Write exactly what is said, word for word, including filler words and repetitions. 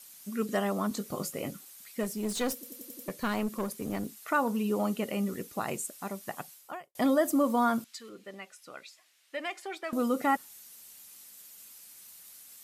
group that I want to post in, because it's just a time posting and probably you won't get any replies out of that. All right, and let's move on to the next source. The next source that we'll look at